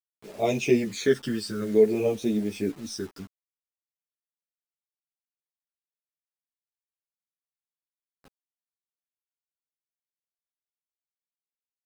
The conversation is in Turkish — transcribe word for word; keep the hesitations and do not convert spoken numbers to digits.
Aynı şey gibi, şef gibi hissettim. Gordon Ramsay gibi şey hissettim.